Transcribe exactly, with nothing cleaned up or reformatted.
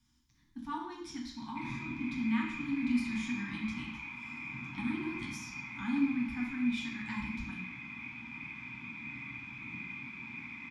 The following tips will all help you to naturally reduce your sugar intake. And I know this. I am a recovering sugar addict myself.